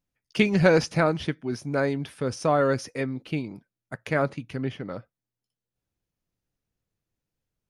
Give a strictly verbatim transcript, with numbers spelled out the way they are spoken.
Kinghurst Township was named for Cyrus M. King, a county commissioner.